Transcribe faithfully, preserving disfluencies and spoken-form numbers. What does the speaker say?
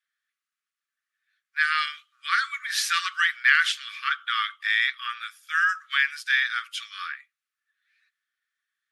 Now, why would we celebrate National Hot Dog Day on the third Wednesday of July?